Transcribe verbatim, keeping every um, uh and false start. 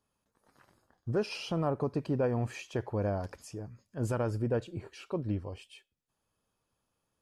Wyższe narkotyki dają wściekłe reakcje, zaraz widać ich szkodliwość.